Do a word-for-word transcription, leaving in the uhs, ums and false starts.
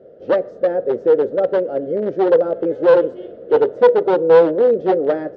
Jexstat, they say there's nothing unusual about these rodents. They're the typical Norwegian rats.